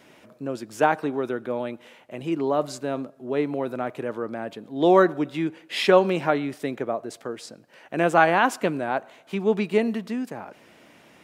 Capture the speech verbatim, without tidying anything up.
knows exactly where they're going, and he loves them way more than I could ever imagine. Lord, would you show me how you think about this person? And as I ask him that, he will begin to do that.